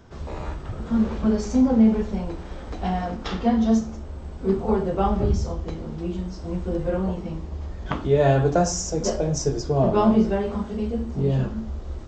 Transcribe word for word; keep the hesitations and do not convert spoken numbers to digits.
For the single neighbor thing, um, you can just record the boundaries of the regions. I mean, for the Veroni thing. Yeah, but that's expensive the, as well. The boundary is very complicated. Yeah.